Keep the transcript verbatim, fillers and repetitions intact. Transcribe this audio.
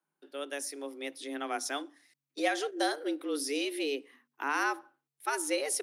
todo esse movimento de renovação e ajudando, inclusive, a fazer esse